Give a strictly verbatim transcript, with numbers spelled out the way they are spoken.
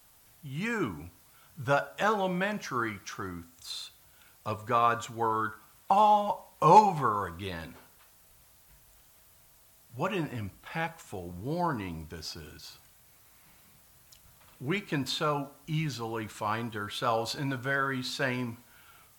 you the elementary truths of God's Word all over again. What an impactful warning this is. We can so easily find ourselves in the very same